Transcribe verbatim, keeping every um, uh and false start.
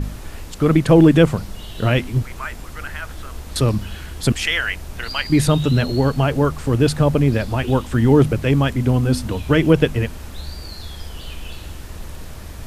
It's going to be totally different, right? We might, we're going to have some, some, some sharing. There might be something that work, might work for this company that might work for yours, but they might be doing this and doing great with it, and it